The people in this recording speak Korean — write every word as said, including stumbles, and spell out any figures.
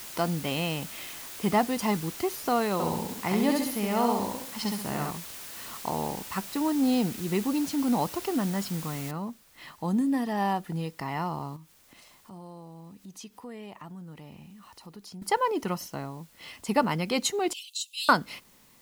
던데 대답을 잘 못했어요. 어, 알려주세요. 알려주세요. 하셨어요. 어, 박종호님, 이 외국인 친구는 어떻게 만나신 거예요? 어느 나라 분일까요? 어, 이 지코의 아무 노래. 아, 저도 진짜 많이 들었어요. 제가 만약에 춤을 잘 추면